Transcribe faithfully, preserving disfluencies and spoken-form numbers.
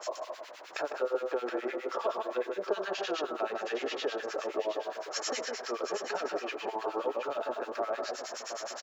category of the internationalizations award, six students coverage for local enterprise.